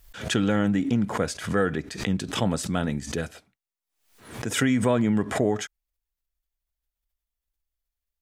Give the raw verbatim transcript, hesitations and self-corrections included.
to learn the inquest verdict into Thomas Manning's death. The three-volume report